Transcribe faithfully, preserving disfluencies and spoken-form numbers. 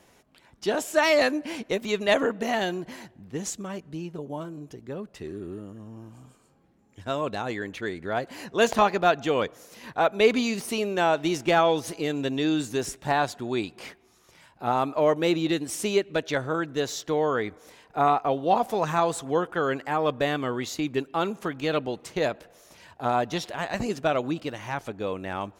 Just saying, if you've never been, this might be the one to go to. Oh, now you're intrigued, right? Let's talk about joy. Uh, maybe you've seen uh, these gals in the news this past week. Um, or maybe you didn't see it, but you heard this story. Uh, a Waffle House worker in Alabama received an unforgettable tip. Uh, just, I, I think it's about a week and a half ago now.